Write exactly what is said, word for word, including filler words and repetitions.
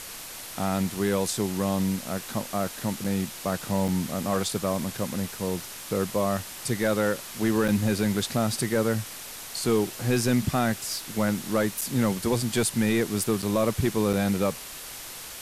and we also run a, co- a company back home, an artist development company called Third Bar. Together, we were in his English class together. So his impact went right, you know, there wasn't just me, it was there was a lot of people that ended up